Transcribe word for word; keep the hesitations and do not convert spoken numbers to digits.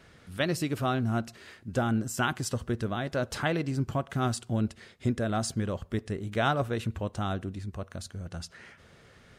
Wenn es dir gefallen hat, dann sag es doch bitte weiter, teile diesen Podcast und hinterlass mir doch bitte, egal auf welchem Portal du diesen Podcast gehört hast,